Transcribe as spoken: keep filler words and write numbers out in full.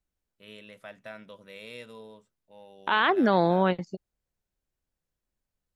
eh, le faltan dos dedos o Ah, la no, verdad. eso